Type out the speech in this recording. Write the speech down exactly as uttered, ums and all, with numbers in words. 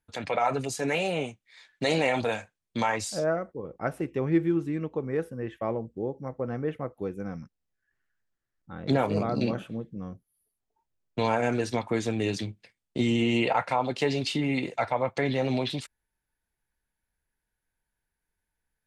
temporada você nem, nem lembra mais. É, pô. Assim, tem um reviewzinho no começo, né? Eles falam um pouco, mas, pô, não é a mesma coisa, né, mano? Aí, Não, sei lá, não não gosto muito, não. não é a mesma coisa mesmo. E acaba que a gente acaba perdendo muito